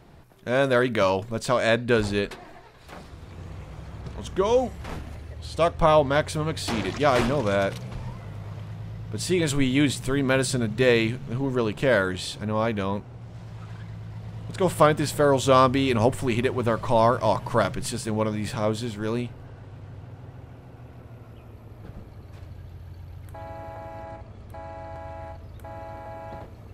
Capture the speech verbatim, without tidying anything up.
And there you go. That's how Ed does it. Let's go. Stockpile maximum exceeded. Yeah, I know that. But seeing as we use three medicine a day, who really cares? I know I don't. Let's go find this feral zombie and hopefully hit it with our car. Oh, crap. It's just in one of these houses, really?